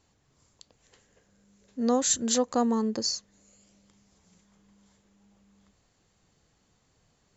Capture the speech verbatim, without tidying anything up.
нож джокомандо